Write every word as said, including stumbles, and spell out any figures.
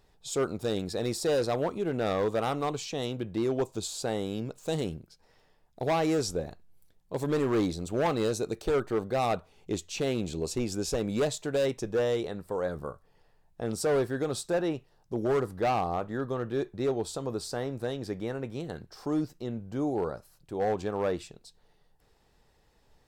certain things. And he says, I want you to know that I'm not ashamed to deal with the same things. Why is that? Well, for many reasons. One is that the character of God is changeless. He's the same yesterday, today, and forever. And so if you're going to study the Word of God, you're going to do, deal with some of the same things again and again. Truth endureth to all generations.